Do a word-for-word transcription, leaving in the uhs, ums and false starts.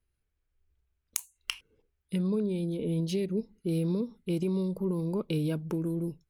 Emmunyeenye enjeru emu eri mu nkulungo eya bbululu.